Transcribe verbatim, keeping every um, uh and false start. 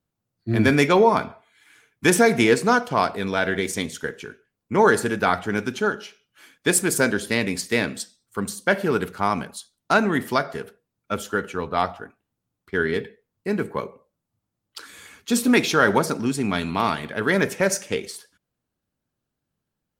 Mm. And then they go on. This idea is not taught in Latter-day Saint scripture, nor is it a doctrine of the church. This misunderstanding stems from speculative comments, unreflective of scriptural doctrine. Period. End of quote. Just to make sure I wasn't losing my mind, I ran a test case